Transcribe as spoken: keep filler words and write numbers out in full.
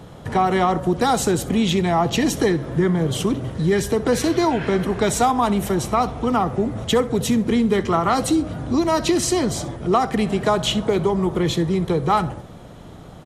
care ar putea să sprijine aceste demersuri este P S D-ul, pentru că s-a manifestat până acum, cel puțin prin declarații, în acest sens. L-a criticat și pe domnul președinte Dan.